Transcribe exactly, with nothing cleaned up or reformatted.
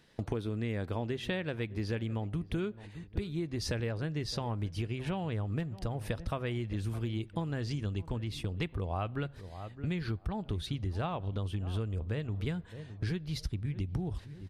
Empoisonnés à grande échelle avec des aliments douteux, payer des salaires indécents à mes dirigeants et en même temps faire travailler des ouvriers en Asie dans des conditions déplorables, mais je plante aussi des arbres dans une zone urbaine ou bien je distribue des bourses